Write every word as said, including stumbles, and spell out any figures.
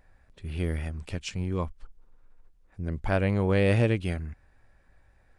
to hear him catching you up and then padding away ahead again.